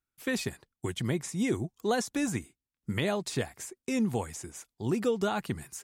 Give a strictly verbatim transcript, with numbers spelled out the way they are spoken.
efficient, which makes you less busy. Mail checks, invoices, legal documents,